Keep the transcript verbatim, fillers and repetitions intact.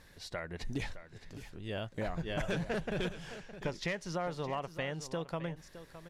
started. Yeah. Started. Yeah. Yeah. Yeah. Because yeah. chances are there's a lot of fans still coming. Still coming.